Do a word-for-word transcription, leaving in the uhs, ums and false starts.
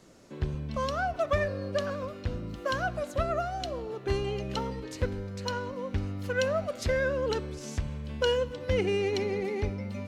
By the window, that is where I'll be. Come tiptoe through the tulips with me.